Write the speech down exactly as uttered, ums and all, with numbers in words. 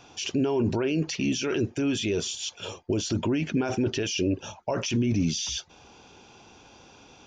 known brain teaser enthusiasts was the Greek mathematician Archimedes.